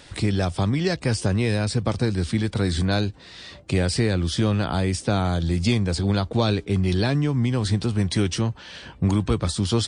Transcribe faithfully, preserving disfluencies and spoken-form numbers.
Que la familia Castañeda hace parte del desfile tradicional que hace alusión a esta leyenda, según la cual en el año mil novecientos veintiocho un grupo de pastusos